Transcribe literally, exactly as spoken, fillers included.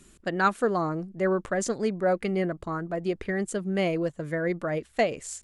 But not for long. They were presently broken in upon by the appearance of May with a very bright face.